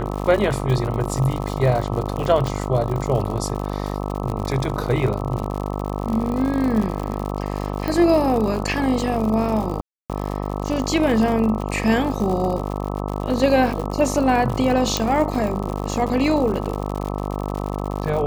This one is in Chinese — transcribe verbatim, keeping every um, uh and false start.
关键数就行，什么 G D P 啊，什么通胀指数啊，就这种东西，嗯，这就可以了。嗯，嗯，它这个我看了一下，哇哦，就基本上全国，呃，这个特斯拉跌了十二块五，十二块六了都。对啊，